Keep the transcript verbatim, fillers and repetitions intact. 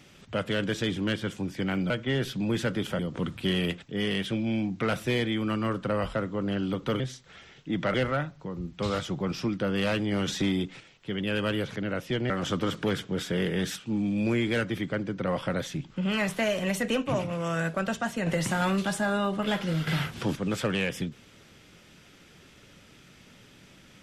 prácticamente seis meses funcionando. Que es muy satisfactorio porque eh, es un placer y un honor trabajar con el doctor y Parguerra, con toda su consulta de años y que venía de varias generaciones. Para nosotros pues pues eh, es muy gratificante trabajar así. Este, en este tiempo, ¿cuántos pacientes han pasado por la clínica? Pues, pues no sabría decir.